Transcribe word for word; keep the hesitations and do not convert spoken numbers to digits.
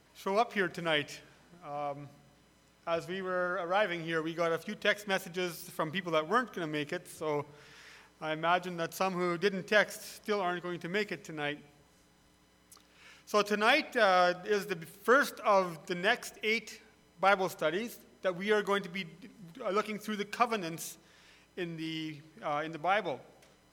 So up here tonight, um, as we were arriving here, we got a few text messages from people that weren't going to make it, so I imagine that some who didn't text still aren't going to make it tonight. So tonight uh, is the first of the next eight Bible studies that we are going to be looking through the covenants in the uh, in the Bible.